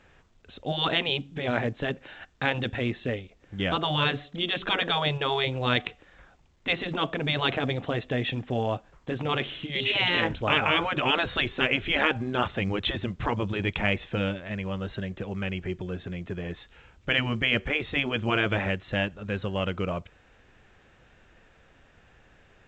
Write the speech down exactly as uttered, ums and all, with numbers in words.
or any V R headset, and a P C. Yeah. Otherwise, you just got to go in knowing, like, this is not going to be like having a PlayStation four. There's not a huge yeah. games like I, I would honestly say if you had nothing, which isn't probably the case for anyone listening to, or many people listening to this, but it would be a P C with whatever headset. There's a lot of good options.